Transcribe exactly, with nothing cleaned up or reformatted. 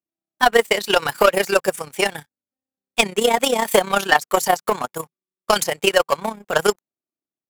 A veces lo mejor es lo que funciona. En día a día hacemos las cosas como tú, con sentido común, producto.